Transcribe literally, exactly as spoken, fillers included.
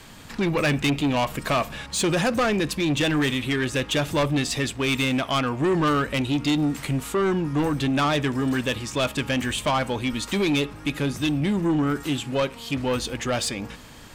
what I'm thinking off the cuff. So the headline that's being generated here is that Jeff Loveness has weighed in on a rumor, and he didn't confirm nor deny the rumor that he's left Avengers five while he was doing it, because the new rumor is what he was addressing.